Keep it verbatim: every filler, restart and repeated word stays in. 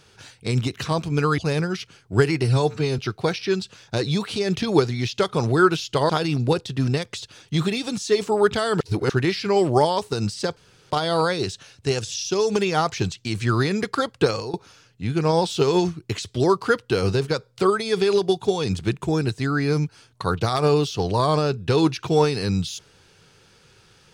and get complimentary planners ready to help answer questions. Uh, you can too, whether you're stuck on where to start, deciding what to do next. You can even save for retirement. Traditional, Roth, and S E P I R As. They have so many options. If you're into crypto, you can also explore crypto. They've got thirty available coins: Bitcoin, Ethereum, Cardano, Solana, Dogecoin, and